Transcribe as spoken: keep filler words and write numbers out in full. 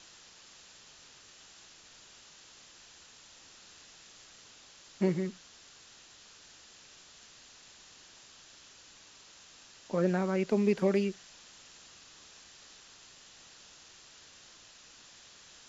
हम्म हम्म, कोई ना भाई, तुम भी थोड़ी